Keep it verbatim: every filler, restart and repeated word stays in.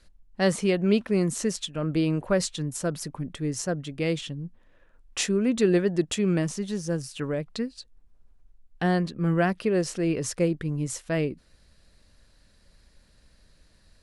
as he had meekly insisted on being questioned subsequent to his subjugation, truly delivered the two messages as directed, and miraculously escaping his fate.